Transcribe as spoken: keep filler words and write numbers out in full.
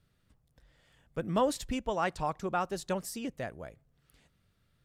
But most people I talk to about this don't see it that way.